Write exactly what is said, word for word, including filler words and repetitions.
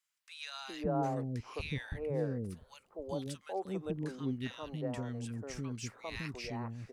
be uh, prepared for what ultimately would come down in terms of reaction